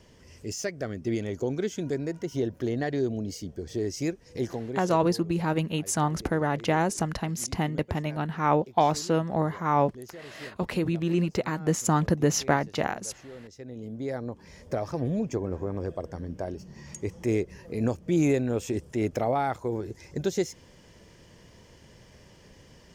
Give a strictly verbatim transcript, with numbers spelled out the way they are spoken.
Exactamente, bien, el Congreso de Intendentes y el Plenario de Municipios, es decir, el Congreso. As always, we'll be having eight songs per Rad Jazz, sometimes ten, depending on how awesome or how, okay, we really need to add this song to this Rad Jazz. En el invierno trabajamos mucho con los gobiernos departamentales, este, eh, nos piden los este, trabajos, entonces